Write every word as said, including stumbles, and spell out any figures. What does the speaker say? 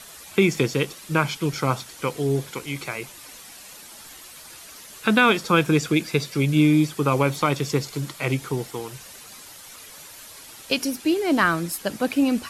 please visit national trust dot org dot U K. And now it's time for this week's history news with our website assistant Eddie Cawthorne. It has been announced that Buckingham